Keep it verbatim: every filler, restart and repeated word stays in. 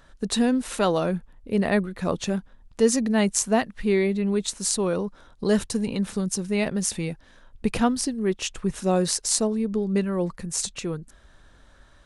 The term fallow in agriculture designates that period in which the soil, left to the influence of the atmosphere, becomes enriched with those soluble mineral constituents.